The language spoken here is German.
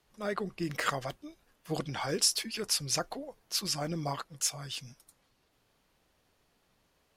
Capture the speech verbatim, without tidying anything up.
Abneigung gegen Krawatten wurden Halstücher zum Sakko zu seinem Markenzeichen.